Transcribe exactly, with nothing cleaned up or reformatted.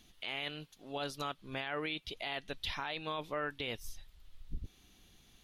and was not married at the time of her death.